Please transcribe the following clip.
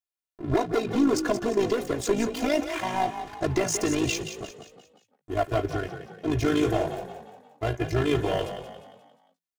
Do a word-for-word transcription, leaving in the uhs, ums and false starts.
what they do is completely different. So you can't have a destination. You have to have a journey. And the journey evolved. Right? The journey evolved.